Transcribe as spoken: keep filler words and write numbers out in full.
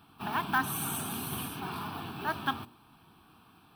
ke atas tetap